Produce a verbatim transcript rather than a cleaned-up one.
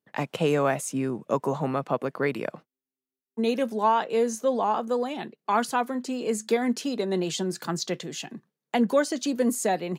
at K O S U Oklahoma Public Radio. Native law is the law of the land. Our sovereignty is guaranteed in the nation's constitution. And Gorsuch even said in